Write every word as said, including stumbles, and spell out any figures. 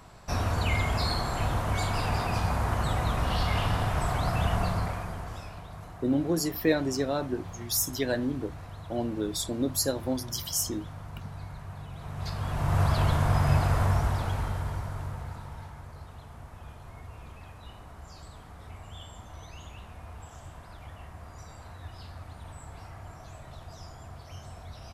Les nombreux effets indésirables du cédiranib rendent son observance difficile.